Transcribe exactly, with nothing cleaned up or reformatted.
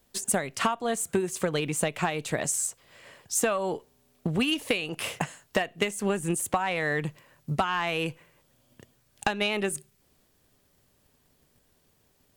sorry, topless booths for lady psychiatrists. So we think that this was inspired by Amanda's